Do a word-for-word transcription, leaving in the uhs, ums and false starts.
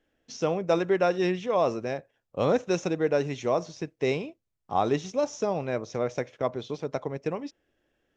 são da liberdade religiosa, né? Antes dessa liberdade religiosa, você tem a legislação, né? Você vai sacrificar uma pessoa, você vai estar cometendo homicídio.